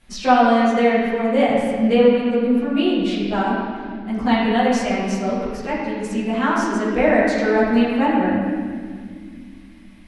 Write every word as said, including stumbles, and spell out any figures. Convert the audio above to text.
Estralla is there before this, and they will be looking for me, she thought, and climbed another sandy slope, expecting to see the houses and barracks directly in front of her.